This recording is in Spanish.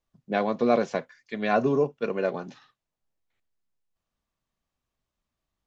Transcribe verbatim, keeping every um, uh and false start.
Me aguanto la resaca, que me da duro, pero me la aguanto.